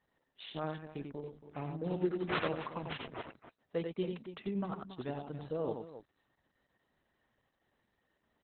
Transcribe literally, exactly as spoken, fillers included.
Shy people are morbidly self-conscious. They think too much about themselves.